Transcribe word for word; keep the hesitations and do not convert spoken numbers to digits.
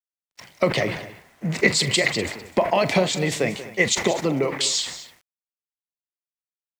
Okay, it's subjective, but I personally think it's got the looks